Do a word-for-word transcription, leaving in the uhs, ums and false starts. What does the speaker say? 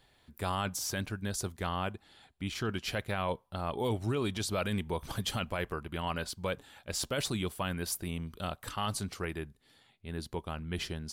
God-centeredness of God, be sure to check out, uh, well, really just about any book by John Piper, to be honest, but especially you'll find this theme uh, concentrated in his book on missions.